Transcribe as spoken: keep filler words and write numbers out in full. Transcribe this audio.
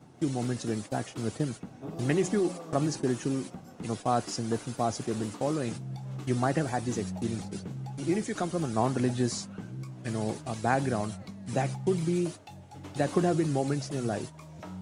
few moments of interaction with him. Many of you from the spiritual, you know, paths and different paths that you've been following, you might have had these experiences. Even if you come from a non-religious, you know, a background, that could be, that could have been moments in your life